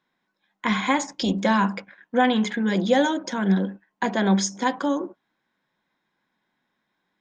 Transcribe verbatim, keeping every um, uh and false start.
A husky dog running through a yellow tunnel at an obstacle.